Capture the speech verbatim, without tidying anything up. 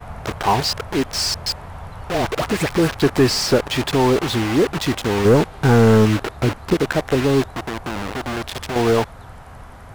the past. It's yeah, I think I posted this uh, tutorial. It was a written tutorial, and I did a couple of those tutorial